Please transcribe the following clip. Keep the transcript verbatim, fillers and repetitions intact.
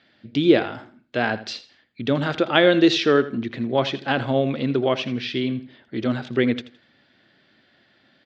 idea that you don't have to iron this shirt and you can wash it at home in the washing machine, or you don't have to bring it to